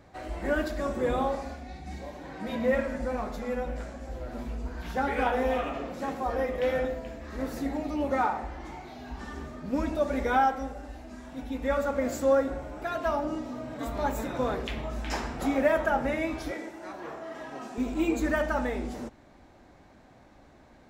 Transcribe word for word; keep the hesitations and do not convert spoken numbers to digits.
Grande campeão, Mineiro de Planaltina, Jacaré, já falei dele. E o segundo lugar, muito obrigado e que Deus abençoe cada um dos participantes, diretamente e indiretamente.